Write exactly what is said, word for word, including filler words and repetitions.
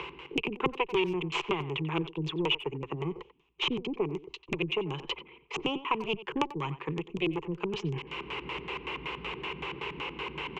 I can perfectly understand Ramsden's wish for the event. She didn't, even just, see how he could like her to be with in person.